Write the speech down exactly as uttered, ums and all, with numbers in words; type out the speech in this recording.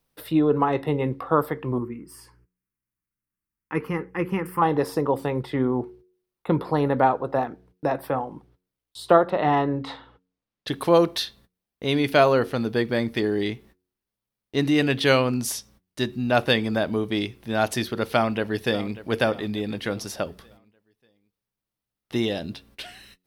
few, in my opinion, perfect movies. I can't I can't find a single thing to complain about with that that film. Start to end. To quote Amy Fowler from The Big Bang Theory, Indiana Jones did nothing in that movie. The Nazis would have found everything, found everything without Indiana Jones's help. The end.